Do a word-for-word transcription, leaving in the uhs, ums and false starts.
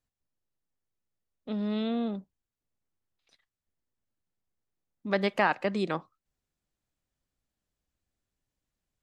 อืมบรรยากาศก็ดีเนาะ